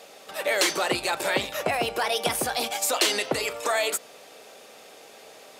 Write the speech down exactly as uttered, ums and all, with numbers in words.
Everybody got pain, everybody got something, something that they afraid.